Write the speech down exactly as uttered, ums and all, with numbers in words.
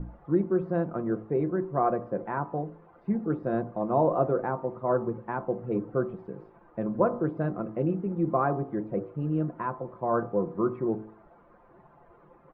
three percent on your favorite products at Apple, two percent on all other Apple Card with Apple Pay purchases, and one percent on anything you buy with your Titanium Apple Card or virtual